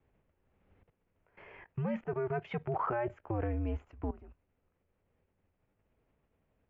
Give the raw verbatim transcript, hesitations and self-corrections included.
Мы с тобой вообще бухать скоро вместе будем.